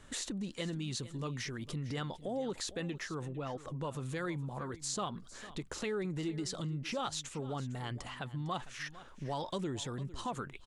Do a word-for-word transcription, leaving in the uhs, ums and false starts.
Most of the enemies of luxury condemn all expenditure of wealth above a very moderate sum, declaring that it is unjust for one man to have much, while others are in poverty.